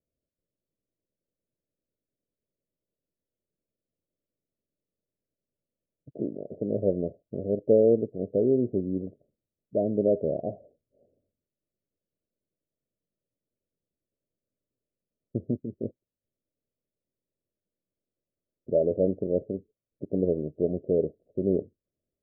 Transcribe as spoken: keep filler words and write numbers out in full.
Sí, no, eso mejor no. Mejor todo lo que nos ha ido y seguir dándola toda. Ah, dale, Juan, que gracias por tu conversación, estuvo muy chévere. Estuvo muy bien.